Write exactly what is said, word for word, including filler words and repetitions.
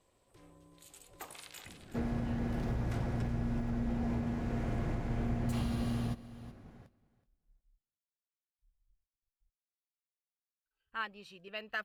Ah, dici, diventa